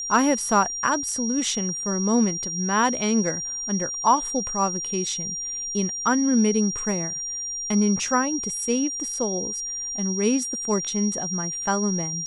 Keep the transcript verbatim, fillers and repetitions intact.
I have sought absolution for a moment of mad anger under awful provocation, in unremitting prayer, and in trying to save the souls and raise the fortunes of my fellow men.